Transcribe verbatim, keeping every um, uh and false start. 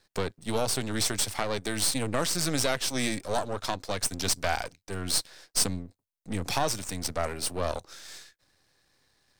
But you also in your research have highlighted there's, you know, narcissism is actually a lot more complex than just bad. There's some, you know, positive things about it as well.